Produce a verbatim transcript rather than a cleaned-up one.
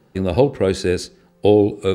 In the whole process, all of